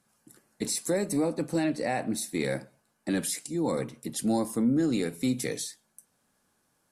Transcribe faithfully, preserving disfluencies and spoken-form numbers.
It spread throughout the planet's atmosphere and obscured its more familiar features.